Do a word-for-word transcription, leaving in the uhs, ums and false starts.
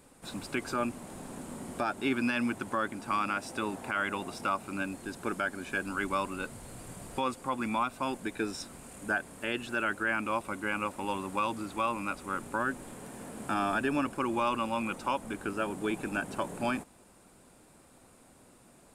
some sticks on. But even then, with the broken tine, I still carried all the stuff and then just put it back in the shed and re-welded it. It was probably my fault because that edge that I ground off, I ground off a lot of the welds as well, and that's where it broke. Uh, I didn't want to put a weld along the top because that would weaken that top point.